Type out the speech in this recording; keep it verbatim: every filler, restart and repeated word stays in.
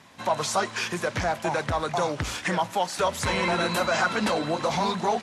I recite is that path to that dollar dough. Am I fucked up saying that it never happened? No, will the hunger grow?